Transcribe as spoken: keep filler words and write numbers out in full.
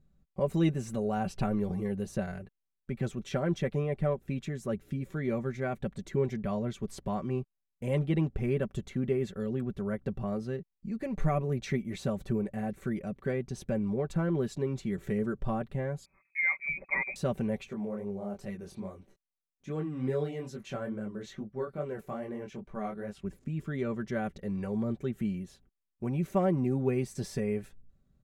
Hopefully this is the last time you'll hear this ad, because with Chime checking account features like fee-free overdraft up to two hundred dollars with SpotMe and getting paid up to two days early with direct deposit, you can probably treat yourself to an ad-free upgrade to spend more time listening to your favorite podcast. Yourself an extra morning latte this month. Join millions of Chime members who work on their financial progress with fee-free overdraft and no monthly fees. When you find new ways to save,